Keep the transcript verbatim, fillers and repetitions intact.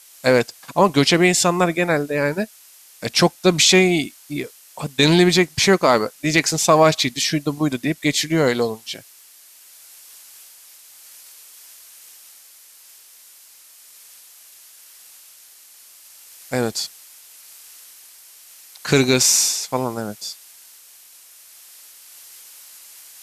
Evet. Ama göçebe insanlar genelde yani e, çok da bir şey y- denilebilecek bir şey yok abi. Diyeceksin savaşçıydı, şuydu buydu deyip geçiriyor öyle olunca. Evet. Kırgız falan evet.